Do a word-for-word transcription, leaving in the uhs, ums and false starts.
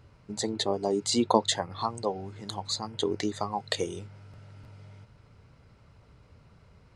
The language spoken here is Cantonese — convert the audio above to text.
正在荔枝角長坑道勸學生早啲返屋企